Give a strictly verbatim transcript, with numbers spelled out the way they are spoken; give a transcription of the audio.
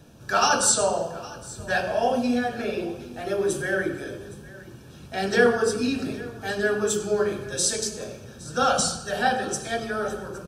God saw that all he had made, and it was very good. And there was evening, and there was morning, the sixth day. Thus the heavens and the earth were